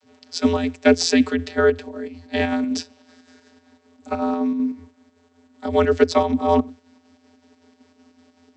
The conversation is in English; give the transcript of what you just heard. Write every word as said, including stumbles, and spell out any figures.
So I'm like, that's sacred territory. And um, I wonder if it's all, all